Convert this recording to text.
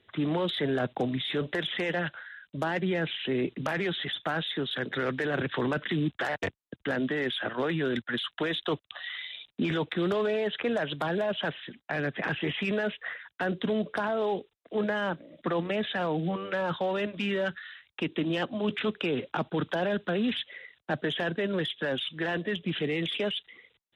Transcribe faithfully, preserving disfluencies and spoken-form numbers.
dimos en la Comisión Tercera varias eh, varios espacios alrededor de la reforma tributaria, el plan de desarrollo del presupuesto, y lo que uno ve es que las balas as- asesinas han truncado una promesa o una joven vida que tenía mucho que aportar al país. A pesar de nuestras grandes diferencias,